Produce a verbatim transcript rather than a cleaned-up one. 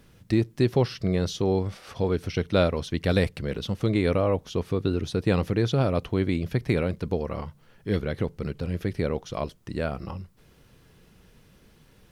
I forskningen så har vi försökt lära oss vilka läkemedel som fungerar också för viruset. Gärna för det är så här att H I V infekterar inte bara övriga kroppen utan infekterar också allt i hjärnan.